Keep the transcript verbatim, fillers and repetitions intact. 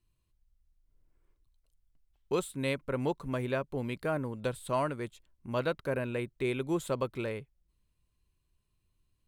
ਉਸ ਨੇ ਪ੍ਰਮੁੱਖ ਮਹਿਲਾ ਭੂਮਿਕਾ ਨੂੰ ਦਰਸਾਉਣ ਵਿੱਚ ਮਦਦ ਕਰਨ ਲਈ ਤੇਲਗੂ ਸਬਕ ਲਏ।